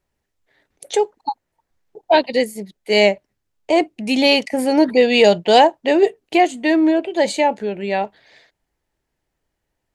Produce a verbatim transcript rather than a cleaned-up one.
Çok agresifti. Hep Dilek kızını dövüyordu. Dövü Gerçi dövmüyordu da şey yapıyordu ya.